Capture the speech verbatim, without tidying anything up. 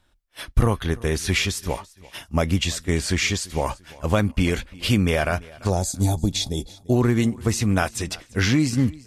Проклятое существо. Магическое существо. Вампир. Химера. Класс необычный. Уровень восемнадцать. Жизнь